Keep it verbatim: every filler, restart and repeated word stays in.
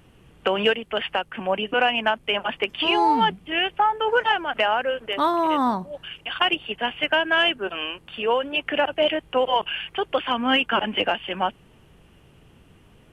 どんよりとした曇り空になっていまして、気温はじゅうさんどぐらいまであるんですけれども、やはり日差しがない分、気温に比べるとちょっと寒い感じがします。